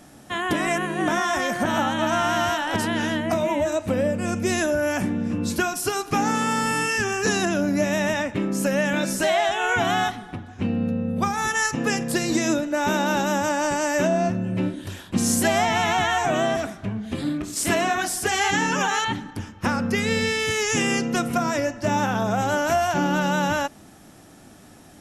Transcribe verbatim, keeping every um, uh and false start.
In my heart, oh, a better view, still survive, yeah. Sarah, Sarah, what happened to you now? Sarah, Sarah, Sarah, how did the fire die?